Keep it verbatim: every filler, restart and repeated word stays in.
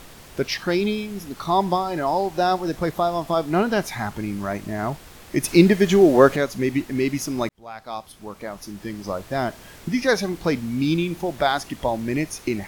the trainings, the combine, and all of that where they play five on five, none of that's happening right now. It's individual workouts, maybe maybe some like Black Ops workouts and things like that. But these guys haven't played meaningful basketball minutes in